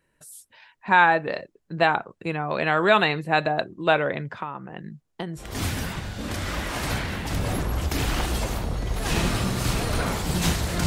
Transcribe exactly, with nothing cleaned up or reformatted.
had that, you know, in our real names had that letter in common. And